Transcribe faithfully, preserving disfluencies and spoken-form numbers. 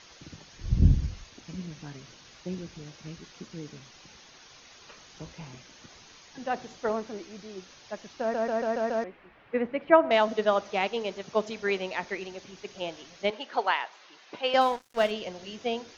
Get in your body. Stay with me, okay? Just keep breathing. It's okay. I'm Doctor Sperlin from the E D. Doctor Sperlin. We have a six-year-old male who developed gagging and difficulty breathing after eating a piece of candy. Then he collapsed. He's pale, sweaty, and wheezing.